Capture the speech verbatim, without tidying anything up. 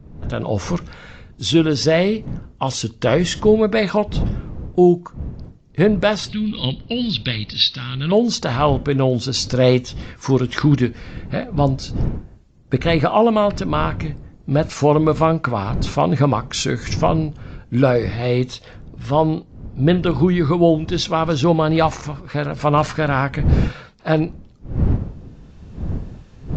ten offer, zullen zij, als ze thuiskomen bij God, ook hun best doen om ons bij te staan en ons te helpen in onze strijd voor het goede. He, want we krijgen allemaal te maken met vormen van kwaad, van gemakzucht, van luiheid, van minder goede gewoontes waar we zomaar niet af, van af geraken. En